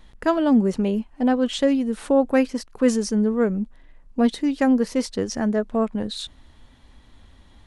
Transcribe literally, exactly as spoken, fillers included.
Come along with me, and I will show you the four greatest quizzes in the room, my two younger sisters and their partners."